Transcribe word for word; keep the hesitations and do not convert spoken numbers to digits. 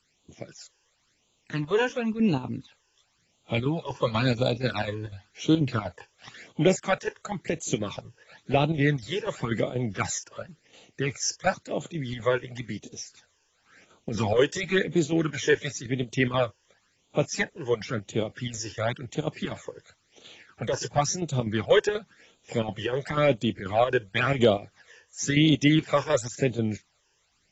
Falls. Einen wunderschönen guten Abend. Hallo, auch von meiner Seite einen schönen Tag. Um das Quartett komplett zu machen, laden wir in jeder Folge einen Gast ein, der Experte auf dem jeweiligen Gebiet ist. Unsere heutige Episode beschäftigt sich mit dem Thema Patientenwunsch an Therapiesicherheit und Therapieerfolg. Und dazu passend haben wir heute Frau Bianca De Perade Berger, C E D-Fachassistentin